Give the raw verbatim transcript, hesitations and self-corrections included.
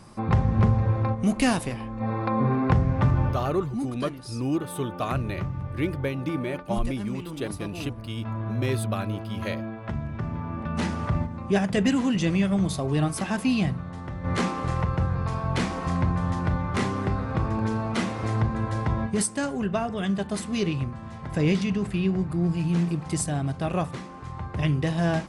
मुकाफिह। दारुल हुकूमत नूर सुल्तान ने ring bandy में कौमी यूथ चैंपियनशिप की मेजबानी की है। يعتبره الجميع مصورا صحفيا. يستاء البعض عند تصويرهم فيجد في وجوههم ابتسامة الرفض. عندها